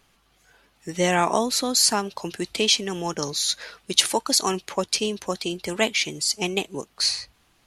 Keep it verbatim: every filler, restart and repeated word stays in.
There are also some computational models which focus on protein-protein interactions and networks.